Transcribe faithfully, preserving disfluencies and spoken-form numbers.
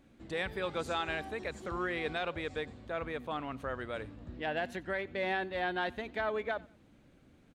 Danfield goes on, and I think at three, and that'll be a big, that'll be a fun one for everybody. Yeah, that's a great band, and I think uh, we got